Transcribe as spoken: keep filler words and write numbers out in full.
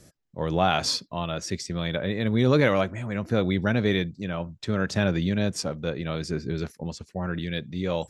or less on a sixty million. And we look at it, we're like, man, we don't feel like we renovated, you know, two hundred ten of the units of the, you know, it was, it was a, almost a four hundred unit deal.